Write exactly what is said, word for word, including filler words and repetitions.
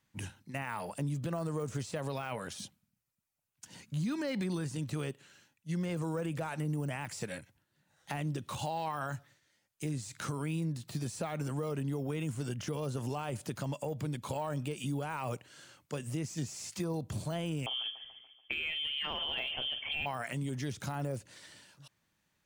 now, and you've been on the road for several hours. You may be listening to it. You may have already gotten into an accident, and the car is careened to the side of the road, and you're waiting for the jaws of life to come open the car and get you out. But this is still playing, and you're just kind of